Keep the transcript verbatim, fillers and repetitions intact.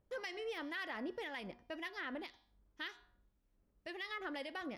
ทำไมไม่มีอำนาจอ่ะนี่เป็นอะไรเนี่ยเป็นพนักงานไหมเนี่ยฮะเป็นพนักงานทำอะไรได้บ้างเนี่ย